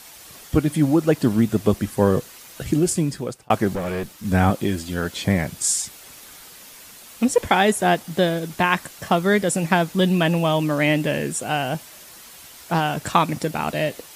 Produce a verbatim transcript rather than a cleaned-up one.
But if you would like to read the book before listening to us talk about it, now is your chance. I'm surprised that the back cover doesn't have Lin-Manuel Miranda's uh, uh, comment about it.